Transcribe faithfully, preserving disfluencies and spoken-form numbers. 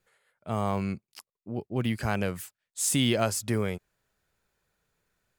Um, wh- what do you kind of see us doing?